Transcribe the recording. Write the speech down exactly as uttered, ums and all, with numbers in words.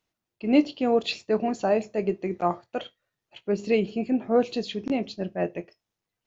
Генетикийн өөрчлөлттэй хүнс аюултай гэдэг доктор профессорын ихэнх нь хуульчид шүдний эмчнэр байдаг.